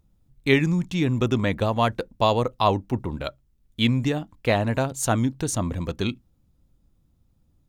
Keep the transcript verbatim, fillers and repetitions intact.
എഴുന്നൂറ്റിയെൺപത് megawatt power ഔട്ട്പുട്ടുണ്ട് India Canada സംയുക്ത സംരംഭത്തിൽ